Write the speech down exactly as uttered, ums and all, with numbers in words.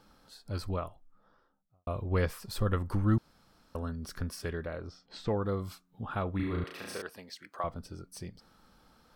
as well, uh, with sort of group islands considered as sort of how we would consider things to be provinces, it seems.